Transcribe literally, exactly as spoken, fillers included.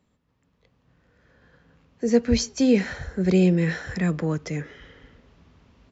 запусти время работы